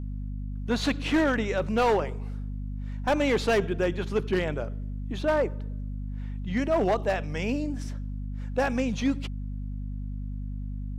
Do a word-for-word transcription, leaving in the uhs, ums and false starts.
The security of knowing. How many are saved today? Just lift your hand up. You're saved. Do you know what that means? That means you can't